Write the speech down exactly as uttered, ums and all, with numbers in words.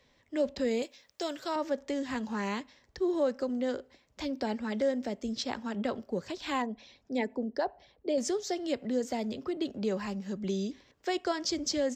nộp thuế, tồn kho vật tư hàng hóa, thu hồi công nợ, thanh toán hóa đơn và tình trạng hoạt động của khách hàng, nhà cung cấp để giúp doanh nghiệp đưa ra những quyết định điều hành hợp lý. Vậy còn chần chờ